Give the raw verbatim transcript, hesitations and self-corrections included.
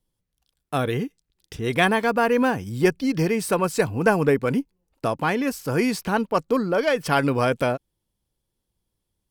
अरे, ठेगानाका बारेमा यति धेरै समस्या हुँदाहुँदै पनि तपाईँले सही स्थान पत्तो लगाइछाड्नुभयो त!